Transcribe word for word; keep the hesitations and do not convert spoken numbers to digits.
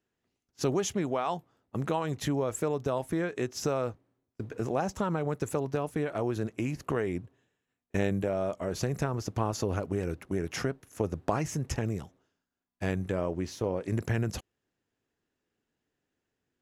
So wish me well. I'm going to uh, Philadelphia. It's uh, the last time I went to Philadelphia, I was in eighth grade, and uh, our Saint Thomas Apostle had we had a we had a trip for the bicentennial, and uh, we saw Independence